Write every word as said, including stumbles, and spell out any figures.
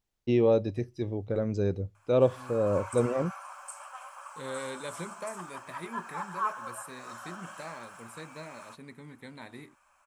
ايوه ديتكتيف وكلام زي ده، تعرف آه، افلام يعني. آه، الافلام بتاع التحقيق والكلام ده لا، بس الفيلم بتاع باراسايت ده عشان نكمل كلامنا عليه.